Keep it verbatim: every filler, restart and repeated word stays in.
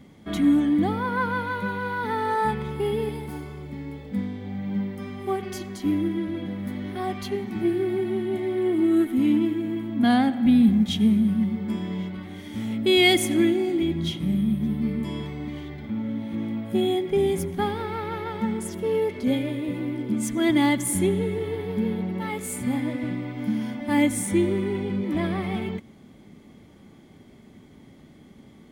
To love him, what to do, how to move him. I've been changed, yes, really changed in these past few days. When I've seen myself, I see